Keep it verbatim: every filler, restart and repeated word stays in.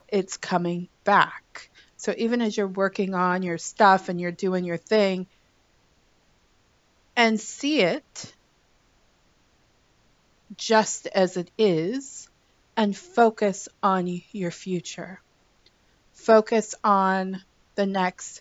it's coming back. So even as you're working on your stuff and you're doing your thing, and see it just as it is, and focus on your future. Focus on the next